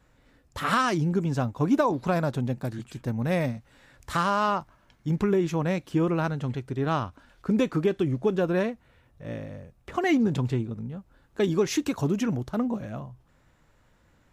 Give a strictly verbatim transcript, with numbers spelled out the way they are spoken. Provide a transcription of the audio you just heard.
다 임금 인상, 거기다 우크라이나 전쟁까지 그렇죠. 있기 때문에 다 인플레이션에 기여를 하는 정책들이라. 근데 그게 또 유권자들의 편에 있는 정책이거든요. 그러니까 이걸 쉽게 거두지를 못하는 거예요.